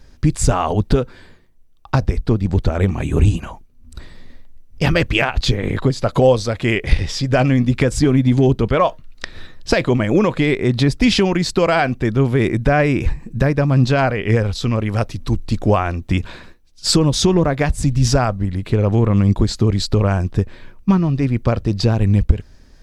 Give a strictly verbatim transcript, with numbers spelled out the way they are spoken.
Pizzaut ha detto di votare Maiorino. E a me piace questa cosa che si danno indicazioni di voto, però sai com'è? Uno che gestisce un ristorante dove dai, dai da mangiare e sono arrivati tutti quanti, sono solo ragazzi disabili che lavorano in questo ristorante, ma non devi parteggiare né per